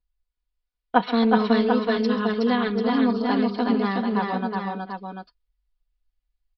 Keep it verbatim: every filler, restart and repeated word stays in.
و فناوری و تحول انواع مختلف هنر تواند